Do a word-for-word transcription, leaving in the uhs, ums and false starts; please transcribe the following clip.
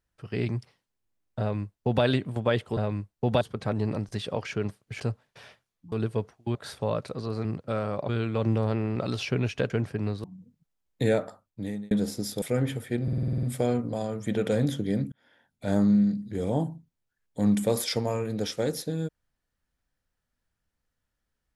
prägen. Ähm, wobei, wobei ich ähm, wobei Großbritannien an sich auch schön finde. So Liverpool, Oxford, also sind äh, London, alles schöne Städte finde. So. Ja, nee, nee, das ist so. Ich freue mich auf jeden Fall mal wieder dahin zu gehen. Ähm, ja, und warst du schon mal in der Schweiz? äh?